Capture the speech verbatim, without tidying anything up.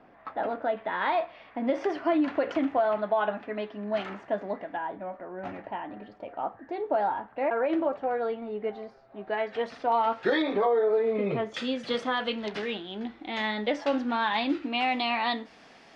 that look like that. And this is why you put tinfoil on the bottom if you're making wings, because look at that. You don't have to ruin your pan. You can just take off the tinfoil after. A rainbow tortellini, you could just, you guys just saw. Green tortellini! Because he's just having the green. And this one's mine, marinara and